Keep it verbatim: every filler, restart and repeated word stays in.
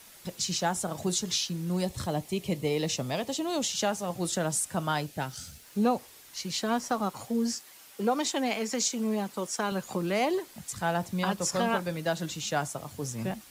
שישה עשר אחוז של שינוי התחלתי כדי לשמר את השינוי, או שישה עשר אחוז של הסכמה איתך? לא, שישה עשר אחוז, לא משנה איזה שינוי את רוצה לחולל. את צריכה להטמיע אותו קודם כל במידה של שישה עשר אחוזים. כן.